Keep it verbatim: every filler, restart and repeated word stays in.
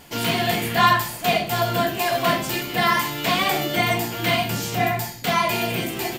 Till it stops, take a look at what you got, and then make sure that it is